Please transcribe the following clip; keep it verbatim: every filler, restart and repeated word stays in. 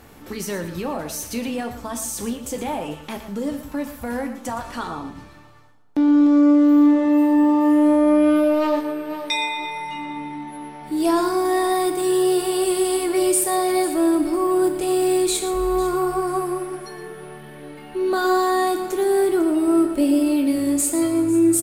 Reserve your Studio Plus suite today at live preferred dot com. या देवी सर्वभूतेषु मातृरूपेण संस्थिता